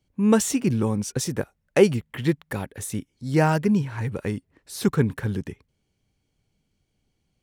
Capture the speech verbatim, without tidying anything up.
ꯃꯁꯤꯒꯤ ꯂꯣꯟꯆ ꯑꯁꯤꯗ ꯑꯩꯒꯤ ꯀ꯭ꯔꯦꯗꯤꯠ ꯀꯥꯔꯗ ꯑꯁꯤ ꯌꯥꯒꯅꯤ ꯍꯥꯏꯕ ꯑꯩ ꯁꯨꯛꯈꯟ-ꯈꯜꯂꯨꯗꯦ ꯫